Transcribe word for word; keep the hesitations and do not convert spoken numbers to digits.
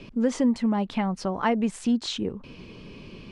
Listen to my counsel, I beseech you.